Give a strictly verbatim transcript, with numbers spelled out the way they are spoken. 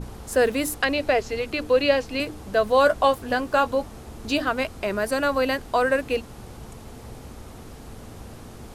service आनी facility बरी आसली the war of Lanka book जी हांवें एमॅझॉना वयल्यान ऑर्डर केल्ली